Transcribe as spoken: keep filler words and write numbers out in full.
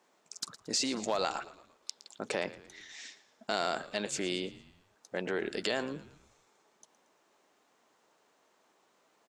You see, voila. Okay, uh, and if we render it again,